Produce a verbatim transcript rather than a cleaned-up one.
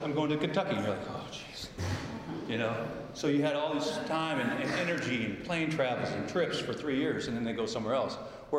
I'm going to Kentucky. And you're like, oh, jeez. You know? So you had all this time and, and energy and plane travels and trips for three years, and then they go somewhere else.